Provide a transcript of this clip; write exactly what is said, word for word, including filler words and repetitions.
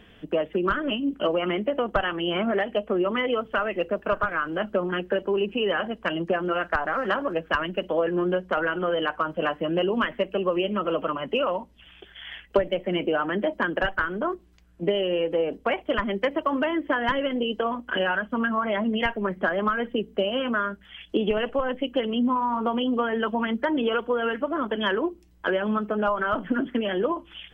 limpiar su imagen. Obviamente, todo para mí es, ¿verdad? El que estudió medios sabe que esto es propaganda, esto es un acto de publicidad, se están limpiando la cara, ¿verdad? Porque saben que todo el mundo está hablando de la cancelación de Luma, excepto el gobierno que lo prometió. Pues definitivamente están tratando de, de pues, que la gente se convenza de, ay, bendito, ahora son mejores, ay, mira cómo está de mal el sistema. Y yo les puedo decir que el mismo domingo del documental ni yo lo pude ver porque no tenía luz. Había un montón de abonados que no tenían luz.